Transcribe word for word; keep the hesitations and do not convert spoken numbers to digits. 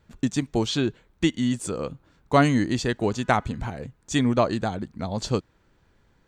已经不是第一则关于一些国际大品牌进入到意大利然后撤。